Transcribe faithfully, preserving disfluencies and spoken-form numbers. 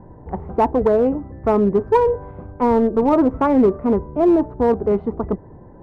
a step away from this one, and the world of the Siren is kind of in this world, but there's just like a